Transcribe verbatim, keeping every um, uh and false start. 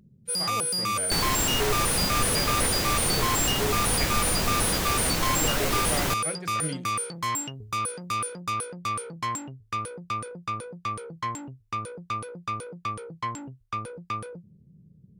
follow from that. I just, I mean,